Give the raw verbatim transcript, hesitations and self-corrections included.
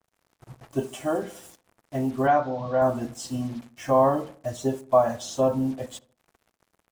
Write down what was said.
The turf and gravel around it seemed charred as if by a sudden explosion.